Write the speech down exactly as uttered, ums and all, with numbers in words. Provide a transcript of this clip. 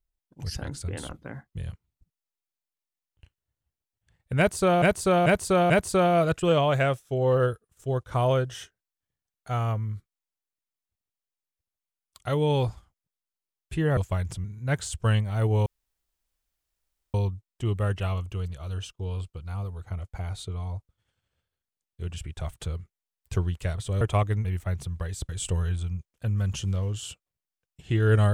Makes sense, sense being out there. Yeah. And that's uh that's uh that's uh that's uh that's really all I have for for college. Um I will Pierre I will find some next spring I will will do a better job of doing the other schools, but now that we're kind of past it all, it would just be tough to to recap. So I were talking, maybe find some bright, bright stories and, and mention those here in our